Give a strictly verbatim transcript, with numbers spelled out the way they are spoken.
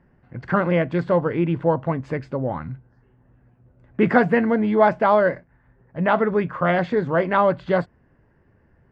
It's currently at just over eighty-four point six to one. Because then when the U S dollar inevitably crashes, right now it's just